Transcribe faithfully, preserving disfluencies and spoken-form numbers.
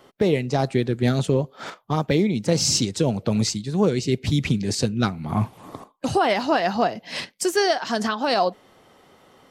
被人家觉得比方说啊，北一女在写这种东西，就是会有一些批评的声浪吗？会会会，就是很常会有